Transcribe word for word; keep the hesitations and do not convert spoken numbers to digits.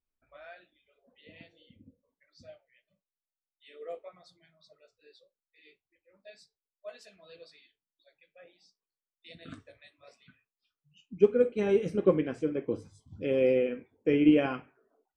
mal y luego bien y como que no se sabe muy bien, ¿no? Y Europa más o menos hablaste de eso. Eh, mi pregunta es, ¿cuál es el modelo a seguir? O sea, ¿qué país tiene el internet más libre? Yo creo que hay, es una combinación de cosas. Eh, te diría,